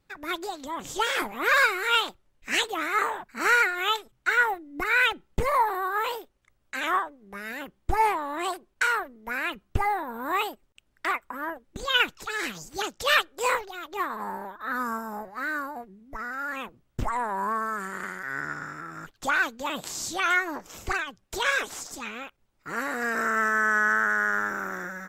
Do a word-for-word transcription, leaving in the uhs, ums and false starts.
My little son, I, I know, I, oh my boy, oh my boy, oh my boy, oh, oh, yes, I, you can't do that, no, oh, oh my boy, that is so fantastic, ah.